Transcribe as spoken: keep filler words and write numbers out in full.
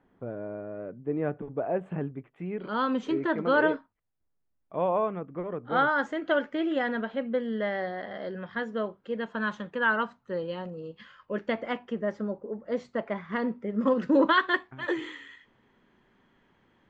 فالدنيا هتبقى اسهل بكتير. اه مش انت إيه كمان ايه. تجارة؟ اه اه انا تجاره تجاره. اه اصل انت قلت لي انا بحب ال- المحاسبة وكده، فانا عشان كده عرفت يعني، قلت اتأكد عشان ما ابقاش تكهنت الموضوع.